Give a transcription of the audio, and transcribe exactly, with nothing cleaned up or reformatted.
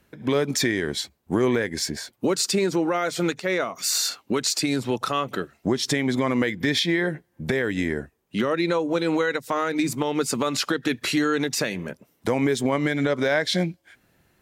Blood and tears. Real legacies. Which teams will rise from the chaos? Which teams will conquer? Which team is going to make this year their year? You already know when and where to find these moments of unscripted, pure entertainment. Don't miss one minute of the action.